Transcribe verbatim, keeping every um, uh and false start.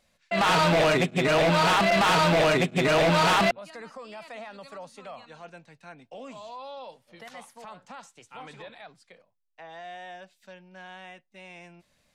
Vad ska du sjunga för henne och för oss idag? Jag har den Titanic. Oj! Oh, den är svår. Fantastiskt. Ja, men den älskar jag. Äh, för nighten.